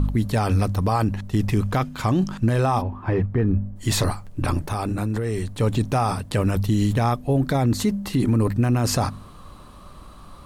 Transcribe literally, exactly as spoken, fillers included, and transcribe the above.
วิจารณ์รัฐบาลที่ถือกักขังในลาวให้เป็นอิสระดังทานอันเรจอร์จิต้าเจ้าหน้าที่จากองค์การสิทธิมนุษย์นานาชาติ